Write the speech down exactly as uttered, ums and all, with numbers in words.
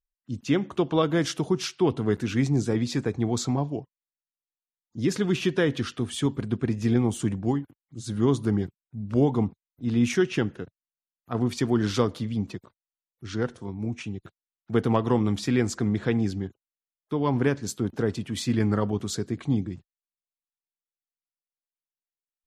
и тем, кто полагает, что хоть что-то в этой жизни зависит от него самого. Если вы считаете, что все предопределено судьбой, звездами, Богом или еще чем-то, а вы всего лишь жалкий винтик, жертва, мученик в этом огромном вселенском механизме, то вам вряд ли стоит тратить усилия на работу с этой книгой.